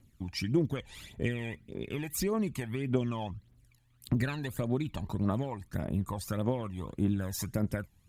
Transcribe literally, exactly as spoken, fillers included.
Dunque, eh, elezioni che vedono grande favorito ancora una volta in Costa d'Avorio il settantatré